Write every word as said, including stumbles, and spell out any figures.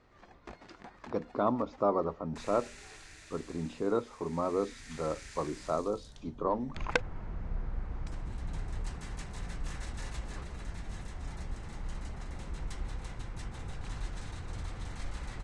Aquest camp estava defensat per trinxeres formades de palissades i troncs